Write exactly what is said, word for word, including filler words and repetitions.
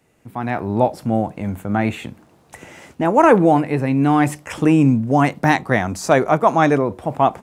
and find out lots more information. Now what I want is a nice clean white background. So I've got my little pop-up